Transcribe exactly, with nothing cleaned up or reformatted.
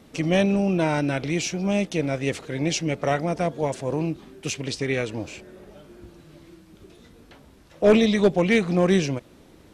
Προκειμένου να αναλύσουμε και να διευκρινίσουμε πράγματα που αφορούν τους πληστηριασμούς. Όλοι λίγο πολύ γνωρίζουμε